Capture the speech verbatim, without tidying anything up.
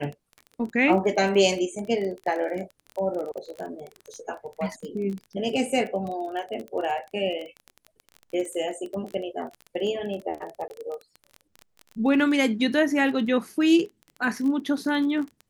Okay. Aunque también dicen que el calor es horroroso también, entonces tampoco así. Sí. Tiene que ser como una temporada que, que sea así como que ni tan frío ni tan caluroso. Bueno, mira, yo te decía algo, yo fui hace muchos años